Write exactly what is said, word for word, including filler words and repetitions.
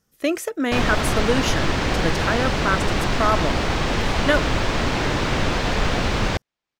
thinks it may have a solution to the tire plastics problem. Note,